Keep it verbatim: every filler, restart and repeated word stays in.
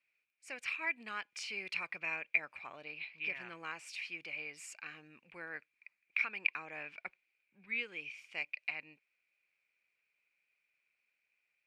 So it's hard not to talk about air quality, yeah. given the last few days. Um, we're coming out of a really thick and